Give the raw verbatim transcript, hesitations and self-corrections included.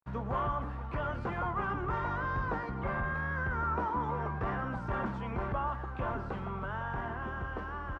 The one, cause you're my girl that I'm searching for, cause you're mine.